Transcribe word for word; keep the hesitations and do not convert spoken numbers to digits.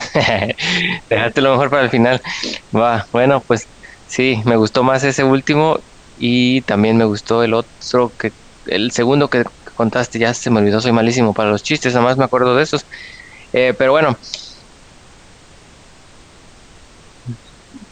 Dejaste lo mejor para el final. Va, bueno, pues sí, me gustó más ese último y también me gustó el otro que, el segundo que contaste, ya se me olvidó, soy malísimo para los chistes, nada más me acuerdo de esos. Eh, pero bueno,